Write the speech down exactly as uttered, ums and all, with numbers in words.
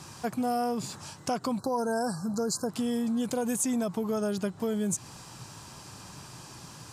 Tak na taką porę dość takie nietradycyjna pogoda, że tak powiem, więc